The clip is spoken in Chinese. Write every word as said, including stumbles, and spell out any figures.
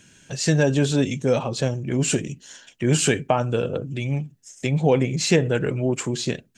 现在就是一个好像流水流水般的灵灵活灵现的人物出现。